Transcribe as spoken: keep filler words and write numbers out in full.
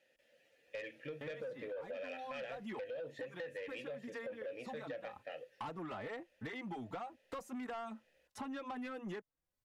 El Club Deportivo Guadalajara quedó ausente debido a sus compromisos ya pactados. 아돌라의 레인보우가 떴습니다. 천년만년 예